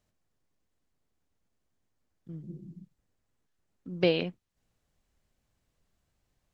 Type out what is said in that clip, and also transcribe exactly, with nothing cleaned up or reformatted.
Ujú. B.